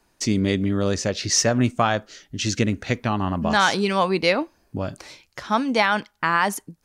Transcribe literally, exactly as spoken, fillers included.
She made me really sad. She's seventy-five and she's getting picked on on a bus. Nah, you know what we do? What? Come down as